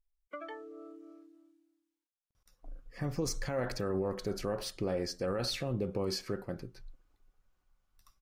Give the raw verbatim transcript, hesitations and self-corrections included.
Hemphel's character worked at Rob's place, the restaurant the boys frequented.